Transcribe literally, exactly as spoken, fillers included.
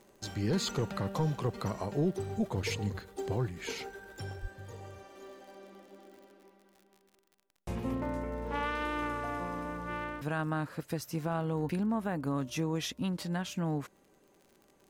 sbs.com.au ukośnik Polish. W ramach festiwalu filmowego Jewish International